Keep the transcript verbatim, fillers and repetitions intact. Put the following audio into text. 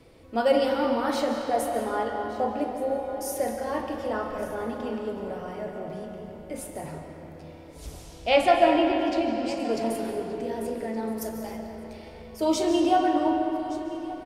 मगर यहाँ माँ शब्द का इस्तेमाल पब्लिक को सरकार के खिलाफ भड़काने के लिए हो रहा है, और वो भी इस तरह। ऐसा करने के पीछे दूसरी वजह सहानुभूति हासिल करना हो सकता है। सोशल मीडिया पर लोग